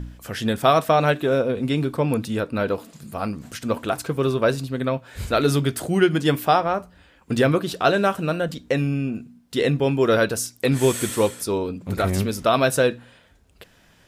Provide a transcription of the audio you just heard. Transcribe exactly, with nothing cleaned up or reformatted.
verschiedenen Fahrradfahrern halt äh, entgegengekommen und die hatten halt auch, waren bestimmt auch Glatzköpfe oder so, weiß ich nicht mehr genau, sind alle so getrudelt mit ihrem Fahrrad und die haben wirklich alle nacheinander die N, die N-Bombe oder halt das N-Wort gedroppt, so. Und da okay. dachte ich mir so damals halt,